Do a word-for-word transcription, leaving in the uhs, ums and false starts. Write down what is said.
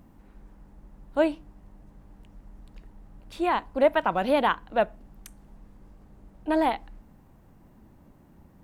เฮ้ยเที่ยกูได้ไปต่างประเทศอะแบบนั่นแหละ